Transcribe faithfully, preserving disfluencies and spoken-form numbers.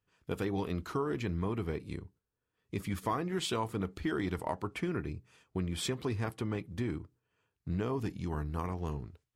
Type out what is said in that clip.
that they will encourage and motivate you. If you find yourself in a period of opportunity when you simply have to make do, know that you are not alone.